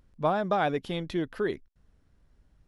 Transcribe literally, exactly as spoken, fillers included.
By and by they came to a creek.